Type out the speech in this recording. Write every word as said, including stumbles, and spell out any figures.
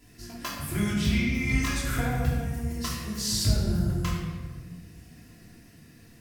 Through Jesus Christ, His Son.